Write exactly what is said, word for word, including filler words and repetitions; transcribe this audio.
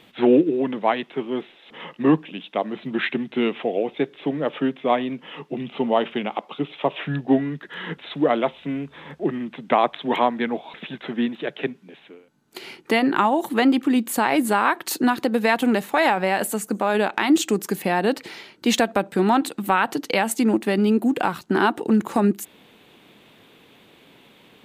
so ohne weiteres möglich. Da müssen bestimmte Voraussetzungen erfüllt sein, um zum Beispiel eine Abrissverfügung zu erlassen. Und dazu haben wir noch viel zu wenig Erkenntnisse. Denn auch wenn die Polizei sagt, nach der Bewertung der Feuerwehr ist das Gebäude einsturzgefährdet, die Stadt Bad Pyrmont wartet erst die notwendigen Gutachten ab und kommt